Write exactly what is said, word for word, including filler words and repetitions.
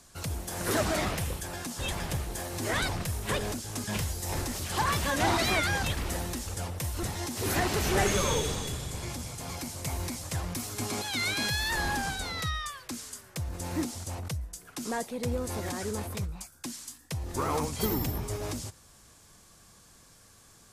負ける要素がありませんね。ラウンドツー。